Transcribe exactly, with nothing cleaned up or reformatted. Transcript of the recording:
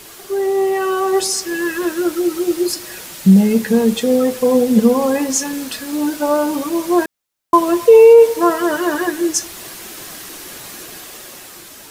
we ourselves make a joyful noise unto the Lord, for he lands.